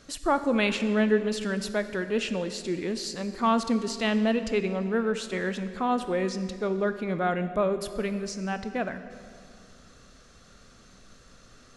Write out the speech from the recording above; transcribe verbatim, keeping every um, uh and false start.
This proclamation rendered Mister Inspector additionally studious and caused him to stand meditating on river stairs and causeways and to go lurking about in boats, putting this and that together.